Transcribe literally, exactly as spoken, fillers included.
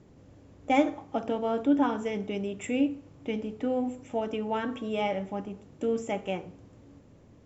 ten October two thousand and twenty three twenty two forty one P M and forty two second